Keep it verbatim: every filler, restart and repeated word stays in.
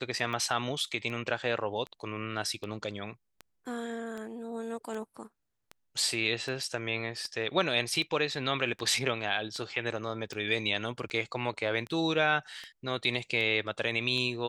que se llama Samus, que tiene un traje de robot con un, así con un cañón. Ah, no, no conozco. Sí, ese es también este, bueno, en sí por ese nombre le pusieron al subgénero, ¿no? De Metroidvania, ¿no? Porque es como que aventura, no tienes que matar enemigos,